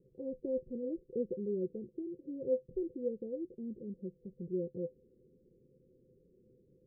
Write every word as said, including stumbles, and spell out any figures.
Our third panelist is Leo Johnson, who is twenty years old and in his second year of